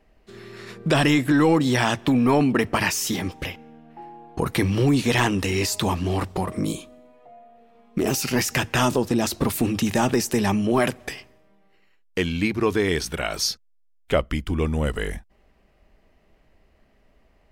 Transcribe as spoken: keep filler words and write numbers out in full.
Daré gloria a tu nombre para siempre, porque muy grande es tu amor por mí. Me has rescatado de las profundidades de la muerte. El libro de Esdras, capítulo nueve.